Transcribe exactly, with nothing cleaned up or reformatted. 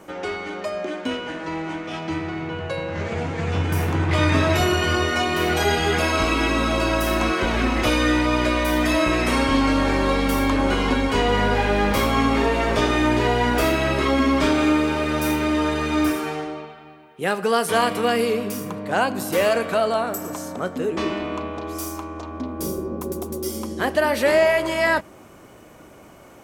Я в глаза твои, как в зеркало, смотрюсь. Отражение